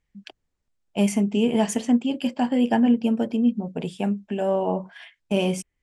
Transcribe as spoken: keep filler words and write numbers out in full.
eh, sentir, hacer sentir que estás dedicándole tiempo a ti mismo. Por ejemplo, eh,